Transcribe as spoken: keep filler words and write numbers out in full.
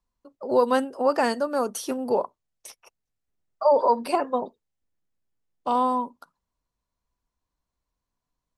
我们我感觉都没有听过。哦哦，camel。哦